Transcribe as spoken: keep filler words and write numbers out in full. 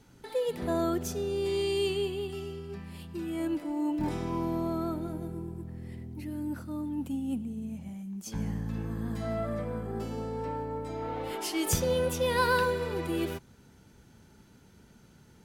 是清江的